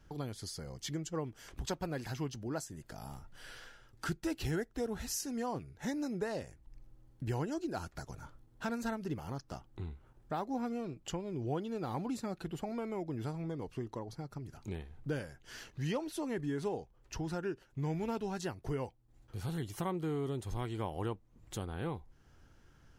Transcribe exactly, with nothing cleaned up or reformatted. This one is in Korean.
하고 다녔었어요. 지금처럼 복잡한 날이 다시 올지 몰랐으니까. 그때 계획대로 했으면 했는데 면역이 나았다거나 하는 사람들이 많았다. 음. 라고 하면 저는 원인은 아무리 생각해도 성매매 혹은 유사성매매 없어질 거라고 생각합니다. 네. 네. 위험성에 비해서 조사를 너무나도 하지 않고요. 사실 이 사람들은 조사하기가 어렵잖아요.